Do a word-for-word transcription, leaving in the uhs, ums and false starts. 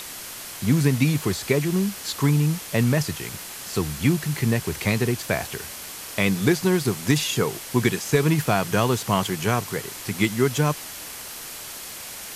Use Indeed for scheduling, screening, and messaging so you can connect with candidates faster. And listeners of this show will get a seventy-five dollars sponsored job credit to get your job